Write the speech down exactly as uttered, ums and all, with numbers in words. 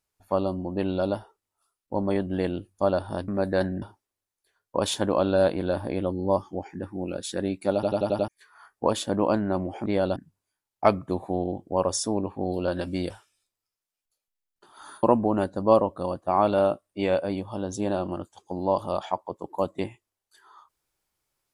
فلا مضل له وما يضلل فلا هادي له وأشهد أن لا إله إلا الله وحده لا شريك له وأشهد أن محمدا عبده ورسوله لا نبي ربنا تبارك وتعالى يا أيها الذين آمنوا اتقوا الله حق تقاته